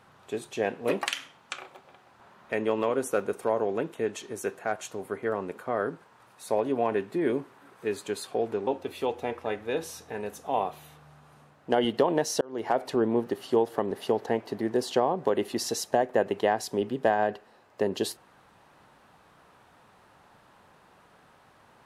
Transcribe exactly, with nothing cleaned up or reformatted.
just gently. And you'll notice that the throttle linkage is attached over here on the carb. So all you want to do is just hold the, hold the fuel tank like this, and it's off. Now you don't necessarily have to remove the fuel from the fuel tank to do this job, but if you suspect that the gas may be bad, then just